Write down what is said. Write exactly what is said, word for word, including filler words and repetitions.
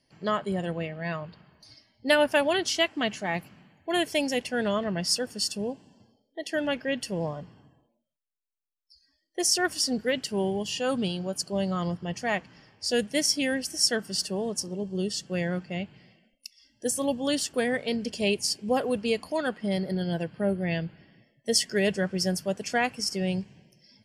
not the other way around. Now, if I want to check my track, one of the things I turn on are my surface tool. I turn my grid tool on. This surface and grid tool will show me what's going on with my track. So this here is the surface tool. It's a little blue square, okay? This little blue square indicates what would be a corner pin in another program. This grid represents what the track is doing.